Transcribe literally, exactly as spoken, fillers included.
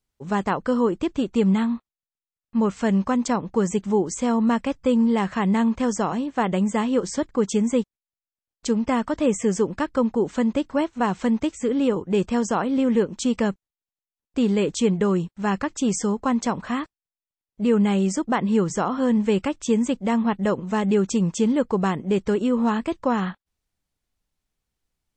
và tạo cơ hội tiếp thị tiềm năng. Một phần quan trọng của dịch vụ ét e o marketing là khả năng theo dõi và đánh giá hiệu suất của chiến dịch. Chúng ta có thể sử dụng các công cụ phân tích web và phân tích dữ liệu để theo dõi lưu lượng truy cập, tỷ lệ chuyển đổi, và các chỉ số quan trọng khác. Điều này giúp bạn hiểu rõ hơn về cách chiến dịch đang hoạt động và điều chỉnh chiến lược của bạn để tối ưu hóa kết quả.